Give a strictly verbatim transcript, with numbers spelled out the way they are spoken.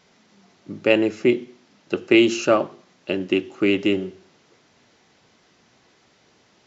Benefit the Face Shop and Dequadin